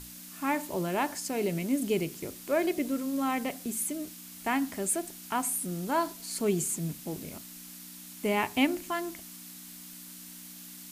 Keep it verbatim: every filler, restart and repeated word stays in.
harf olarak söylemeniz gerekiyor. Böyle bir durumlarda isimden kasıt aslında soy isim oluyor. Der Empfang